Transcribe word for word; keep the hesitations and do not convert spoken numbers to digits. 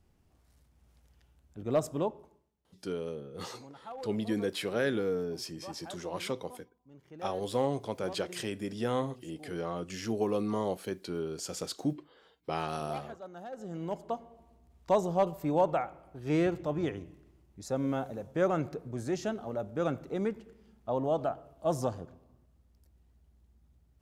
الجلاس بلوك Euh, ton milieu naturel, euh, c'est toujours un choc en fait. À onze ans, quand tu as déjà créé des liens et que hein, du jour au lendemain, en fait, euh, ça, ça se coupe, bah... تظهر في وضع غير طبيعي يسمى الابيرنت بوزيشن او الابيرنت ايمج او الوضع الظاهري.